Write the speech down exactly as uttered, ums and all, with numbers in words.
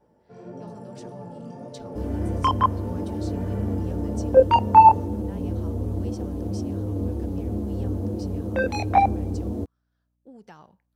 有很多时候你成为你自己，完全是一个不一样的经历，苦难也好，微小的东西也好，或者跟别人不一样的东西也好，突然就误导